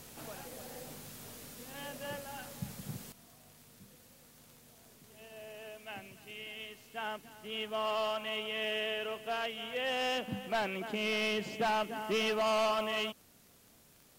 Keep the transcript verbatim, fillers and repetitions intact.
دیوانه رقیه من کیستم دیوانه